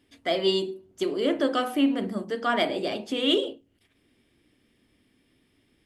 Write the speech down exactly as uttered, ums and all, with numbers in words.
Tại vì chủ yếu tôi coi phim bình thường tôi coi là để giải trí.